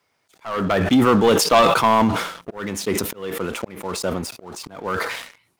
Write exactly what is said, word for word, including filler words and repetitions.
Powered by Beaver Blitz dot com, Oregon State's affiliate for the twenty-four seven Sports Network.